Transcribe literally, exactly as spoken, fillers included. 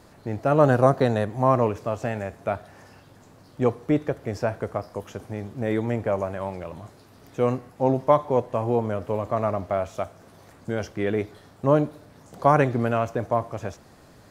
niin tällainen rakenne mahdollistaa sen, että jo pitkätkin sähkökatkokset, niin ne ei ole minkäänlainen ongelma. Se on ollut pakko ottaa huomioon tuolla Kanadan päässä myöskin, eli noin kaksikymmentä asteen pakkasessa